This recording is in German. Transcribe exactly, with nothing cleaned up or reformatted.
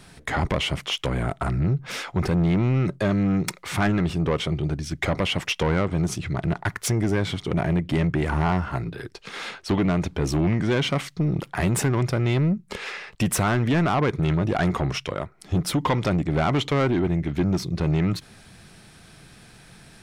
Körperschaftssteuer an. Unternehmen ähm, fallen nämlich in Deutschland unter diese Körperschaftssteuer, wenn es sich um eine Aktiengesellschaft oder eine GmbH handelt. Sogenannte Personengesellschaften und Einzelunternehmen, die zahlen wie ein Arbeitnehmer die Einkommensteuer. Hinzu kommt dann die Gewerbesteuer, die über den Gewinn des Unternehmens